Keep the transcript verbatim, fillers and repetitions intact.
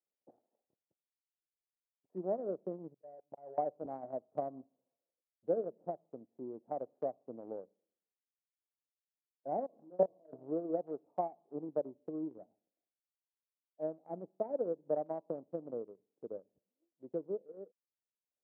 See, one of the things that my wife and I have come very accustomed to is how to trust in the Lord. And I don't know if I've really ever taught anybody through that. And I'm excited, but I'm also intimidated today. Because it, it,